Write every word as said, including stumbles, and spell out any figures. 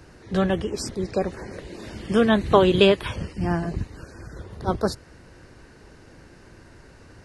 Doon nag-i-sticker. Doon ang toilet. Yan. Tapos